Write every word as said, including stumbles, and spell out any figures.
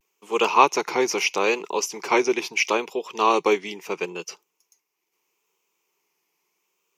wurde harter Kaiserstein aus dem Kaiserlichen Steinbruch nahe bei Wien verwendet.